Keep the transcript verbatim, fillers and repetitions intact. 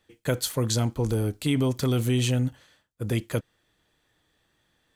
cut, for example, the cable television, that they cut